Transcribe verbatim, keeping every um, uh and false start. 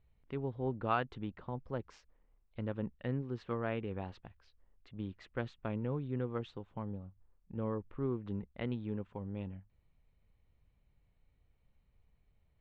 They will hold God to be complex and of an endless variety of aspects, to be expressed by no universal formula, nor approved in any uniform manner.